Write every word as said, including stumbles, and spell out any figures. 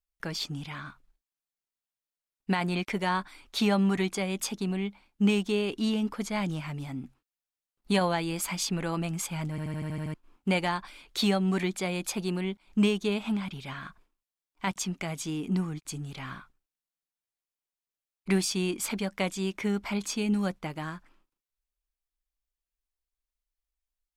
것이니라. 만일 그가 기업 물을 자의 책임을 내게 이행코자 아니하면 여호와의 사심으로 맹세하노니 내가 기업 물을 자의 책임을 내게 행하리라. 아침까지 누울지니라. 룻이 새벽까지 그 발치에 누웠다가